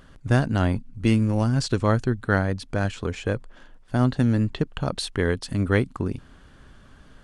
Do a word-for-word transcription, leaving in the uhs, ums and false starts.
That night, being the last of Arthur Gride's bachelorship, found him in tip-top spirits and great glee.